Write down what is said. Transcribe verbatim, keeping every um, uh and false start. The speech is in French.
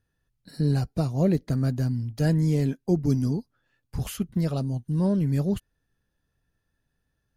La parole est à Madame Danièle Obono, pour soutenir l'amendement numéro